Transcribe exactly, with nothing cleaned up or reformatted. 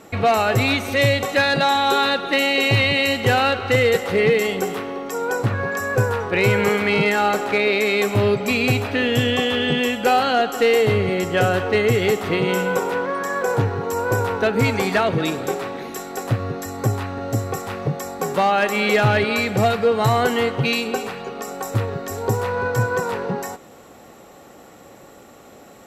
बारी से चलाते जाते थे, प्रेम में आके वो गीत गाते जाते थे। तभी लीला हुई, बारी आई भगवान की,